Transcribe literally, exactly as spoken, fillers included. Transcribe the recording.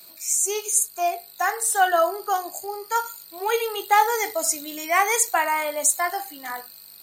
Existe tan solo un conjunto muy limitado de posibilidades para el estado final.